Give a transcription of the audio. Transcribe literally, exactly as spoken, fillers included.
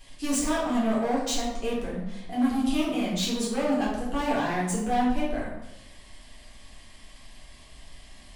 He was caught behind her old checked apron, and when he came in, she was rolling up the fire irons in brown paper.